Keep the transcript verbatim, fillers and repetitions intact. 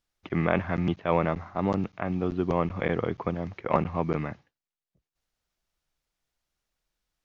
که من هم میتوانم همان اندازه به آنها ارائه کنم که آنها به من.